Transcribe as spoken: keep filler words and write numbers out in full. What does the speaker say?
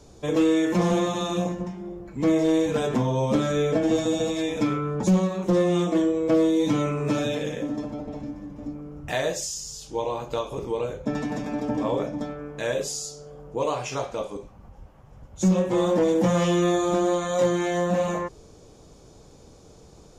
Mi, fa, mi, re, do, re, mi, sol, fa, mi, mi, re. اس وراها تاخذ ورا هو اس وراها ايش راح تاخذ؟ صفا مي فا